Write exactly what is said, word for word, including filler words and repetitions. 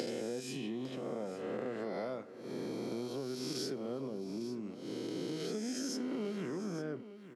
É, de semana.